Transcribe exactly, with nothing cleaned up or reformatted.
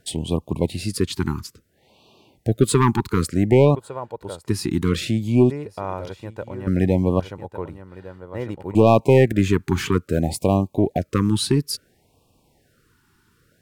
z roku dva tisíce čtrnáct. Pokud se vám podcast líbil, pusťte si i další díly a řekněte o něm lidem ve vašem okolí. Nejlíp uděláte, když je pošlete na stránku Atamusic